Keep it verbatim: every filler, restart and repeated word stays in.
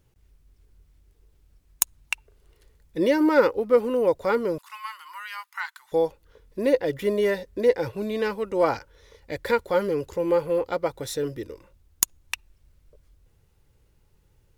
Nneɛma a wobɛhunu wɔ Kwame Nkrumah Memorial Park hɔ ne adwinneɛ ne ahonini ahodoɔ a ɛka Kwame Nkrumah ho abakɔsɛm binom.